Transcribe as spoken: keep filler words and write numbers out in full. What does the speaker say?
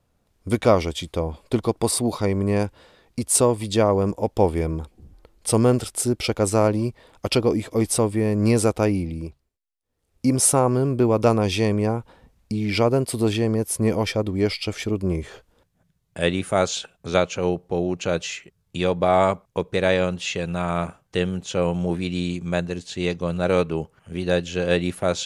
Wykażę ci to, tylko posłuchaj mnie i co widziałem opowiem, co mędrcy przekazali, a czego ich ojcowie nie zataili. Im samym była dana ziemia i żaden cudzoziemiec nie osiadł jeszcze wśród nich. Elifaz zaczął pouczać Joba, opierając się na tym, co mówili mędrcy jego narodu. Widać, że Elifaz